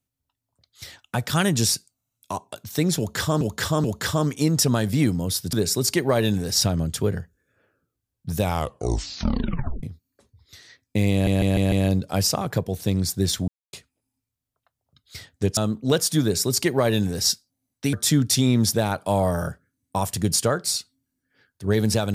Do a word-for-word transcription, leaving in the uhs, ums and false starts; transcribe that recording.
I kind of just, uh, things will come, will come, will come into my view most of the this. Let's get right into this time on Twitter. That and I saw a couple things this week that, um, let's do this. Let's get right into this. The two teams that are off to good starts. The Ravens have an